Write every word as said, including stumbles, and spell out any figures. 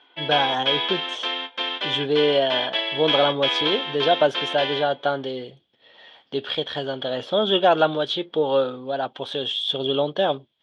Bah, écoute, je vais, heu, vendre la moitié, déjà parce que ça a déjà atteint des des prix très intéressants. Je garde la moitié pour, heu, voilà, pour sur sur du long terme.